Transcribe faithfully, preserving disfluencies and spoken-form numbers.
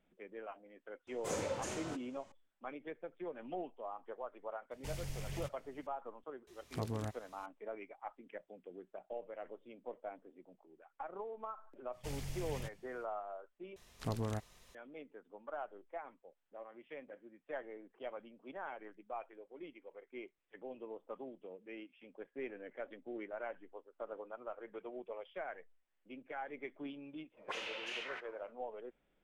dell'amministrazione Appendino, manifestazione molto ampia, quasi quarantamila persone, a cui ha partecipato non solo i partiti di opposizione ma anche la Lega, affinché appunto questa opera così importante si concluda. A Roma la soluzione della sì, finalmente sgombrato il campo da una vicenda giudiziaria che rischiava di inquinare il dibattito politico, perché secondo lo statuto dei cinque Stelle, nel caso in cui la Raggi fosse stata condannata, avrebbe dovuto lasciare l'incarico e quindi si sarebbe dovuto procedere a nuove elezioni